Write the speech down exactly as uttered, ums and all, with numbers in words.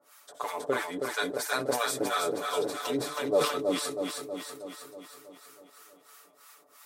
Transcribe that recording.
Com el periodista, estan relacionades amb el budisme i el budisme.